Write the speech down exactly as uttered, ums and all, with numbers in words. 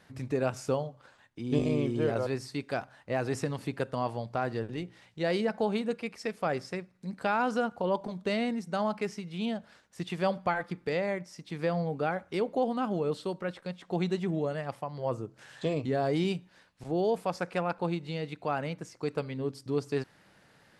muita interação Sim, e às verdade. vezes fica, é, às vezes você não fica tão à vontade ali. E aí a corrida, o que que você faz? Você em casa, coloca um tênis, dá uma aquecidinha. Se tiver um parque perto, se tiver um lugar, eu corro na rua. Eu sou praticante de corrida de rua, né? A famosa. Sim. E aí vou, faço aquela corridinha de quarenta, cinquenta minutos, duas, três.